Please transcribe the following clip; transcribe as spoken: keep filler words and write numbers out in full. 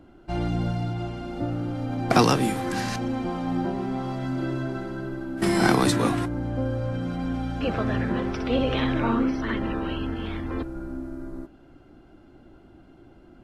I love you. I always will. People that are meant to be together always find their way in the end.